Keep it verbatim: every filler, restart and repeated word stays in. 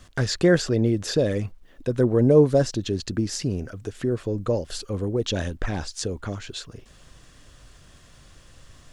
I scarcely need say that there were no vestiges to be seen of the fearful gulfs over which I had passed so cautiously.